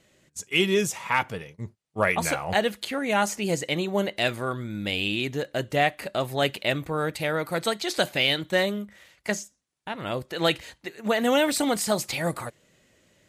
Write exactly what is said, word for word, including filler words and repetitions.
It is happening right also, now. Out of curiosity, has anyone ever made a deck of, like, Emperor tarot cards? Like, just a fan thing? Because, I don't know, like, whenever someone sells tarot cards,